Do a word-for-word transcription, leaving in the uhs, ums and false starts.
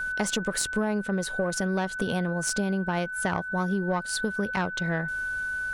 Esterbrook sprang from his horse and left the animal standing by itself while he walked swiftly out to her.